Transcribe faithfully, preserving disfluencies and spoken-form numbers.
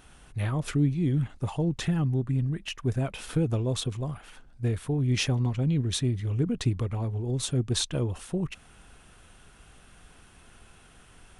Now through you the whole town will be enriched without further loss of life. Therefore you shall not only receive your liberty, but I will also bestow a fortune.